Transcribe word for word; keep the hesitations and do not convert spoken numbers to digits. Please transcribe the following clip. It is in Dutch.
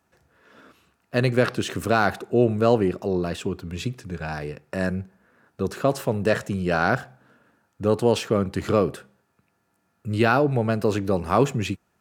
En ik werd dus gevraagd om wel weer allerlei soorten muziek te draaien. En dat gat van dertien jaar, dat was gewoon te groot. Ja, op het moment als ik dan housemuziek